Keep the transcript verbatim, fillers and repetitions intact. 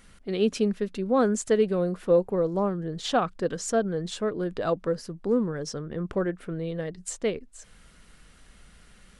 In eighteen fifty-one, steady-going folk were alarmed and shocked at a sudden and short-lived outburst of bloomerism imported from the United States.